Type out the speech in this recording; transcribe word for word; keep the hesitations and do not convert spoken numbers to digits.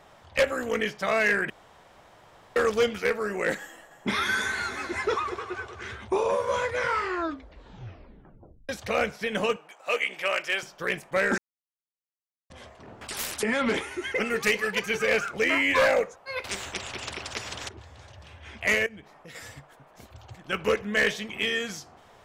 Everyone is tired. There are limbs everywhere. Oh my god! This constant hug hugging contest transpires. Damn it! Undertaker gets his ass laid out! And the button mashing is